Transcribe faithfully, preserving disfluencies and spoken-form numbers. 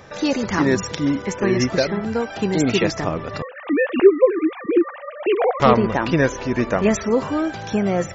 Kineski Ritam. Én is ezt hallgatom. Kineski Ritam. Я слухаю Kineski